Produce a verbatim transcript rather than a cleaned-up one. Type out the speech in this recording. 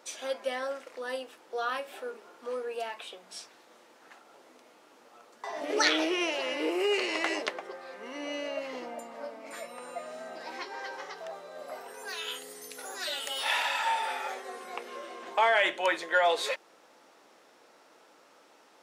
Head down live, live for more reactions. All right, boys and girls.